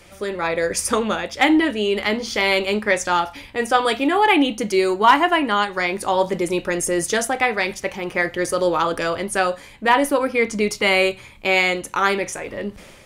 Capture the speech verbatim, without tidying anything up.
Flynn Rider so much, and Naveen, and Shang, and Kristoff, and so I'm like, you know what I need to do? Why have I not ranked all of the Disney princes just like I ranked the Ken characters a little while ago? And so that is what we're here to do today, and I'm excited.